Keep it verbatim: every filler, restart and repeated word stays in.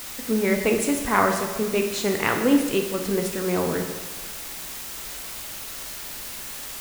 here thinks his powers of conviction at least equal to Mister Milward.